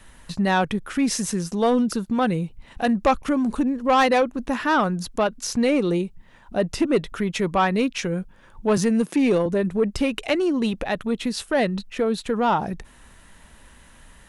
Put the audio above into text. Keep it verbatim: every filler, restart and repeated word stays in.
now decreases his loans of money, and Buckram couldn't ride out with the hounds, but Snaily, a timid creature by nature, was in the field, and would take any leap at which his friend chose to ride.